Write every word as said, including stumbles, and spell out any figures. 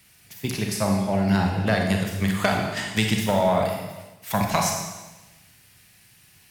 fick liksom ha den här lägenheten för mig själv, vilket var fantastiskt.